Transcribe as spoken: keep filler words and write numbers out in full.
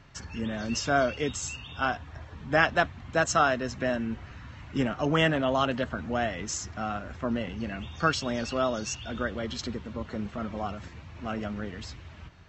you know, and so it's uh, that that that side has been, you know, a win in a lot of different ways uh, for me, you know, personally, as well as a great way just to get the book in front of a lot of a lot of young readers.